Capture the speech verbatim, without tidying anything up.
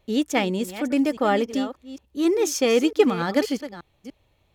ഈ Chinese ഫുഡിൻറെ quality എന്നെ ശരിക്കും ആകർഷിച്ചു.